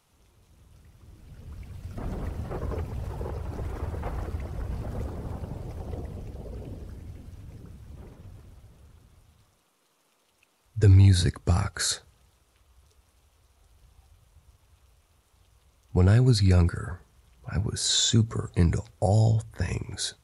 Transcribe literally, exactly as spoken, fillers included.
The Music Box. When I was younger, I was super into all things